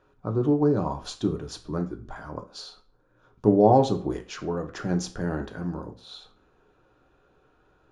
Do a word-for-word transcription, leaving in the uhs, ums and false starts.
A little way off stood a splendid palace, the walls of which were of transparent emeralds.